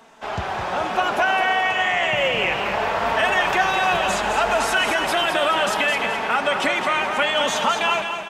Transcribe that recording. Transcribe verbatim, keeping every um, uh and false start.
Mbappe! In it goes! And the second time of asking, and the keeper feels hung out.